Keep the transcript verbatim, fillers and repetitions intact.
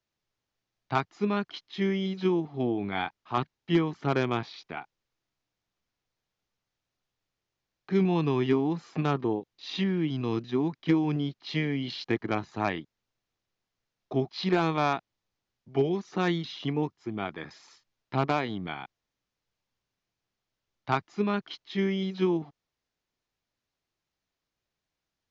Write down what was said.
竜巻注意情報が発表されました。雲の様子など周囲の状況に注意してください。こちらは防災下妻です。ただいま竜巻注意情報